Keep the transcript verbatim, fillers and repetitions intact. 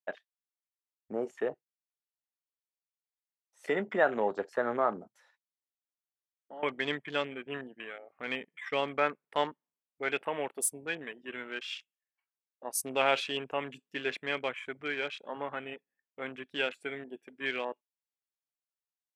Neyse. Senin plan ne olacak? Sen onu anlat. Abi benim plan dediğim gibi ya. Hani şu an ben tam böyle tam ortasındayım ya yirmi beş. Aslında her şeyin tam ciddileşmeye başladığı yaş ama hani önceki yaşların getirdiği rahat